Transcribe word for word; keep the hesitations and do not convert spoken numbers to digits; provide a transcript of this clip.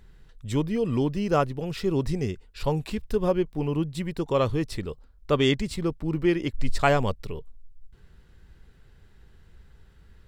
যদিও লোদি রাজবংশের অধীনে সংক্ষিপ্তভাবে পুনরুজ্জীবিত করা হয়েছিল, তবে এটি ছিল পূর্বের একটি ছায়া মাত্র।